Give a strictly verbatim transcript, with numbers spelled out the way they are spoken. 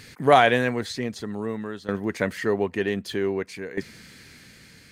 Right, and then we've seen some rumors, which I'm sure we'll get into, which uh,